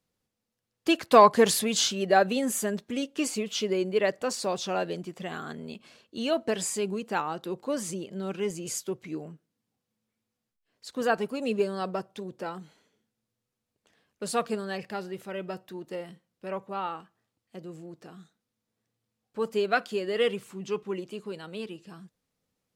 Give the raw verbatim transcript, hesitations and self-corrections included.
TikToker suicida, Vincent Plicchi si uccide in diretta social a ventitré anni. Io perseguitato, così non resisto più. Scusate, qui mi viene una battuta. Lo so che non è il caso di fare battute, però qua è dovuta. Poteva chiedere rifugio politico in America.